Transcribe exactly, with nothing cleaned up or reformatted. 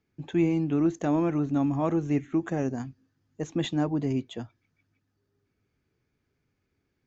توی این دو روز تمام روزنامه ها رو زیر رو کردم. اسمش نبوده هیچ جا.